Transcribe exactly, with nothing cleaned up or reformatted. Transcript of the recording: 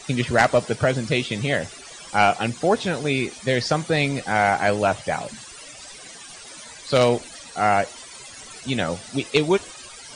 can just wrap up the presentation here. Uh, unfortunately, there's something uh, I left out. So, uh, you know, we, it would